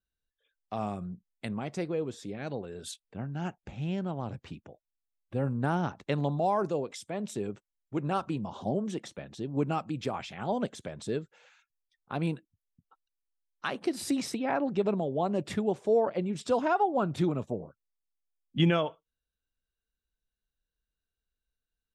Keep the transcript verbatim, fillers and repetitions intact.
Um, and my takeaway with Seattle is they're not paying a lot of people. They're not. And Lamar, though expensive, would not be Mahomes expensive, would not be Josh Allen expensive. I mean, I could see Seattle giving them a one, a two, a four, and you'd still have a one, two, and a four. You know,